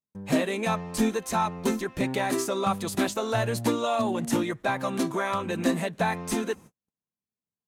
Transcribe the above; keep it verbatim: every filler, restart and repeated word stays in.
Heading up to the top with your pickaxe aloft, you'll smash the letters below until you're back on the ground, and then head back to the